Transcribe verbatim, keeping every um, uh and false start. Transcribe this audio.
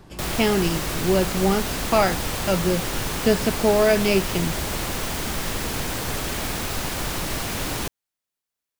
County was once part of the Tuscarora Nation.